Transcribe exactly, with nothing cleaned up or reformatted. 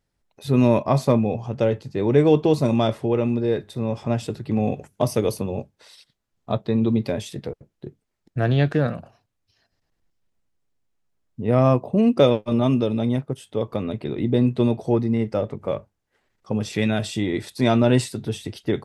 その朝も働いてて、俺がお父さんが前フォーラムでその話した時も、朝がそのアテンドみたいなのしてたって。何役なの？いやー、今回はなんだろう、何やるかちょっとわかんないけど、イベントのコーディネーターとかかもしれないし、普通にアナリストとして来てる